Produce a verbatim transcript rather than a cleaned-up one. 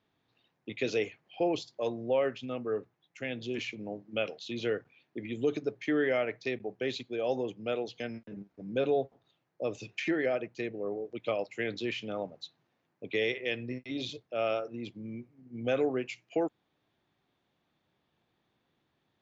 because they host a large number of transitional metals. These are, if you look at the periodic table, basically all those metals kind of in the middle of the periodic table are what we call transition elements. Okay, and these uh, these metal-rich porphyry